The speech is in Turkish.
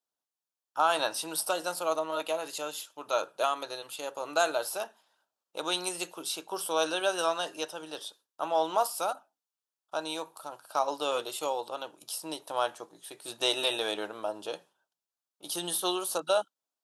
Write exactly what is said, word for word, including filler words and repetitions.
Aynen. Şimdi stajdan sonra adamlara gel hadi çalış burada devam edelim şey yapalım derlerse ya bu İngilizce kur, şey, kurs olayları biraz yalana yatabilir. Ama olmazsa hani yok kanka kaldı öyle şey oldu. Hani ikisinin de ihtimali çok yüksek. yüzde elli elli veriyorum bence. İkincisi olursa da